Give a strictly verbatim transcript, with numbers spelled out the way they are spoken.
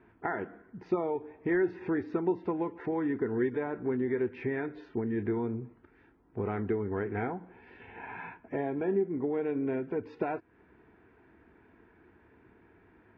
All right, so here's three symbols to look for. You can read that when you get a chance, when you're doing what I'm doing right now. And then you can go in and uh, that starts